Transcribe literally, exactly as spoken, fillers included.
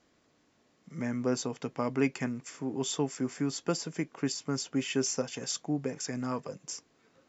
Members of the public can also fulfil specific Christmas wishes such as school bags and ovens.